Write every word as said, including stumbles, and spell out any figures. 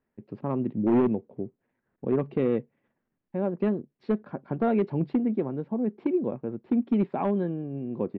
또 사람들이 모여놓고 뭐 이렇게 해가지고 그냥 진짜 가, 간단하게 정치인들끼리 만든 서로의 팀인 거야. 그래서 팀끼리 싸우는 거지